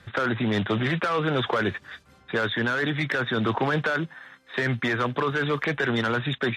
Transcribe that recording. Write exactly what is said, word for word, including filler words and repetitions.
establecimientos visitados en los cuales se hace una verificación documental, se empieza un proceso que termina las inspecciones